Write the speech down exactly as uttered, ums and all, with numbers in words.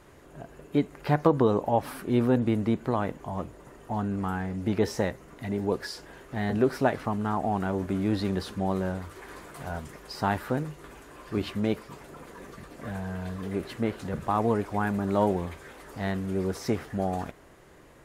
uh, it's capable of even being deployed on, on my bigger set, and it works. And it looks like from now on I will be using the smaller uh, siphon, which make uh, which make the power requirement lower, and you will save more